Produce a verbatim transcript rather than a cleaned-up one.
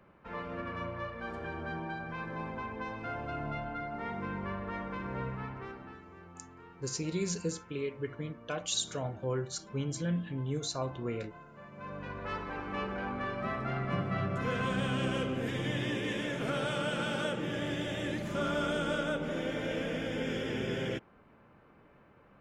The series is played between Touch strongholds Queensland and New South Wales.